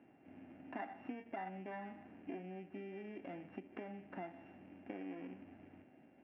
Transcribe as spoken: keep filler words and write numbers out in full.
katsu tendon, onigiri, and chicken casserole.